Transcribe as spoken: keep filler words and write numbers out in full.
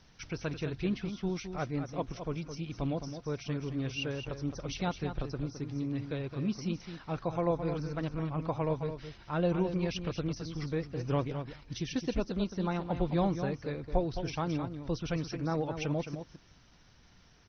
Przedstawiciele pięciu służb, a więc oprócz policji i pomocy społecznej również pracownicy oświaty, pracownicy gminnych komisji alkoholowych, rozwiązywania problemów alkoholowych, ale również pracownicy służby zdrowia. I ci wszyscy pracownicy mają obowiązek po usłyszeniu, po usłyszeniu sygnału o przemocy